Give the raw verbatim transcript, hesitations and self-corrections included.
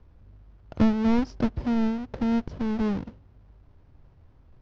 Unless the pain turns away.